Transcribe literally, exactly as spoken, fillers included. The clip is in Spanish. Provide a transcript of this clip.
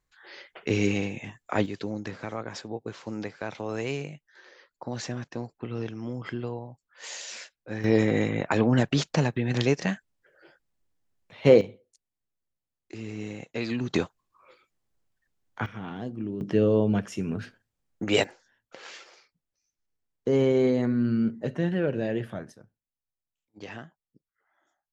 Eh, ah, yo tuve un desgarro acá hace poco y fue un desgarro de, ¿cómo se llama este músculo del muslo? Eh, ¿alguna pista, la primera letra? G. Eh, el glúteo. Ajá, glúteo maximus. Bien. Em, este es de verdadero y falso. ¿Ya?